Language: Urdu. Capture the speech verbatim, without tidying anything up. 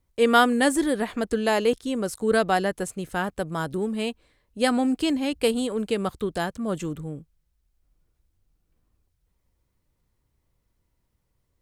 امام نضر رحمۃ اللہ علیہ کی مذکورہ بالا تصنیفات اب معدوم ہیں یا ممکن ہے کہیں ان کے مخطوطات موجود ہوں۔